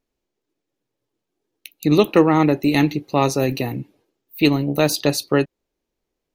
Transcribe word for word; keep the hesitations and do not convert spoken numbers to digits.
He looked around at the empty plaza again, feeling less desperate.